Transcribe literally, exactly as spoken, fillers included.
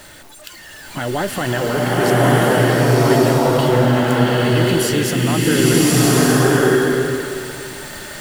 My Wi-Fi network is one called My Network here, and you can see some not very